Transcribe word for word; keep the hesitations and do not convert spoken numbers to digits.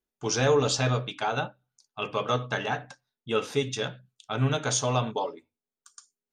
Poseu la ceba picada, el pebrot tallat i el fetge en una cassola amb oli.